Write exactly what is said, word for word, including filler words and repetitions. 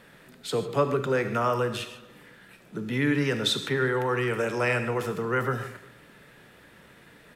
So publicly acknowledge the beauty and the superiority of that land north of the river.